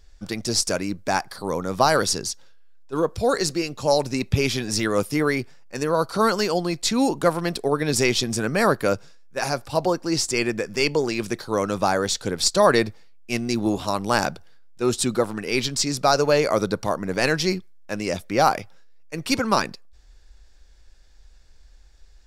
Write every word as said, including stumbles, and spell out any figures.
attempting to study bat coronaviruses. The report is being called the Patient Zero Theory, and there are currently only two government organizations in America that have publicly stated that they believe the coronavirus could have started in the Wuhan lab. Those two government agencies, by the way, are the Department of Energy and the F B I. And keep in mind,